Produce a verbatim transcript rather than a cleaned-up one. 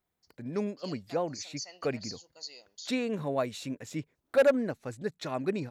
ꯅꯨꯡ ꯑꯃ ꯌꯥꯎꯔꯤꯁꯤ ꯀꯔꯤꯒꯤꯅꯣ? ꯆꯦꯡ ꯍꯋꯥꯏꯁꯤꯡ ꯑꯁꯤ ꯀꯔꯝꯅ ꯐꯖꯅ ꯆꯥꯝꯒꯅꯤ